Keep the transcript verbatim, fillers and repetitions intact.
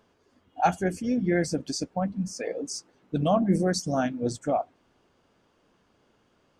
After a few years of disappointing sales, the non-reverse line was dropped.